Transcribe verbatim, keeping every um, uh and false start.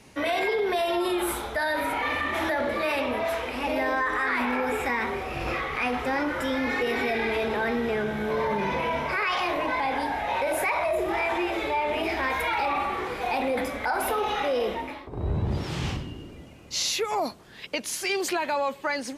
Many, many stars in the planet. Hello, I'm Musa. I don't think there's a man on the moon. Hi, everybody. The sun is very, very hot and, and it's also big. Sure. It seems like our friends